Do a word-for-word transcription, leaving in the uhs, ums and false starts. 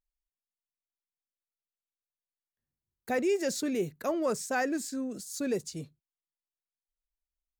Khadija Sule ƙanwar Salisu Sule ce.